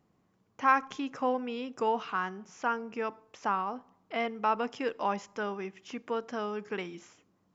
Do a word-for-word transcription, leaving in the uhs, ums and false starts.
Takikomi Gohan Samgyeopsal and Barbecued Oyster with Chipotle Glaze